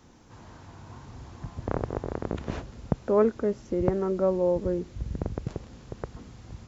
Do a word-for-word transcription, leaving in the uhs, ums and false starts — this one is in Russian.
только сиреноголовый